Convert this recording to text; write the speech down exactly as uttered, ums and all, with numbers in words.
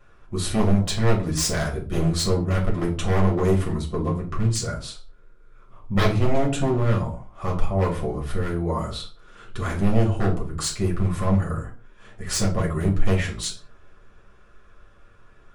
was feeling terribly sad at being so rapidly torn away from his beloved princess. But he knew too well how powerful the fairy was to have any hope of escaping from her, except by great patience